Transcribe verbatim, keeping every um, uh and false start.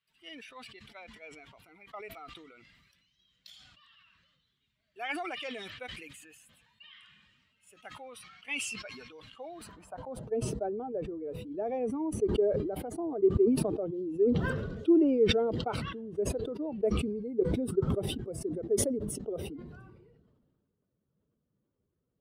Il y a une chose qui est très très importante. On en parlait tantôt. Là. La raison pour laquelle un peuple existe, c'est à cause principalement, il y a d'autres causes, mais c'est à cause principalement de la géographie. La raison, c'est que la façon dont les pays sont organisés, tous les gens partout, ils essaient toujours d'accumuler le plus de profits possible. J'appelle ça les petits profits.